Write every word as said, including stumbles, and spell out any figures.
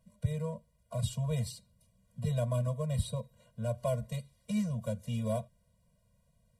pero a su vez, de la mano con eso, la parte educativa